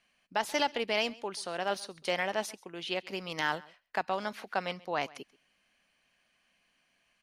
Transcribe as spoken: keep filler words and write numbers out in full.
Va ser la primera impulsora del subgènere de psicologia criminal cap a un enfocament poètic.